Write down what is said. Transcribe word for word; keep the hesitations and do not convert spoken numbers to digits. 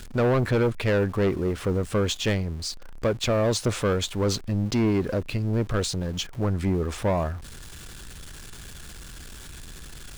No one could have cared greatly for the first James, but Charles the First was indeed a kingly personage when viewed afar.